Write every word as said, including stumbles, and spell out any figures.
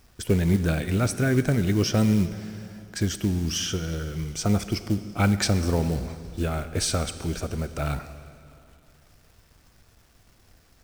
Στο ενενήντα η Last Drive ήταν λίγο σαν, ξέρεις, τους, ε, σαν αυτούς που άνοιξαν δρόμο για εσάς που ήρθατε μετά.